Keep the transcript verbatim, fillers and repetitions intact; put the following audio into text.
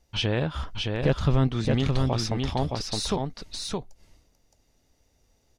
Gers, quatre-vingt-douze mille trois cent trente Sceaux.